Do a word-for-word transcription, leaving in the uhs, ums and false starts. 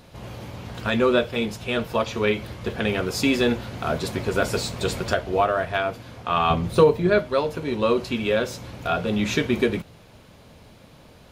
I know that things can fluctuate depending on the season, uh, just because that's just the type of water I have. Um, so if you have relatively low T D S, uh, then you should be good to go.